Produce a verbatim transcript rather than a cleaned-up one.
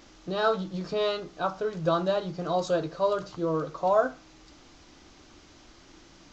Now you can, after you've done that, you can also add a color to your car.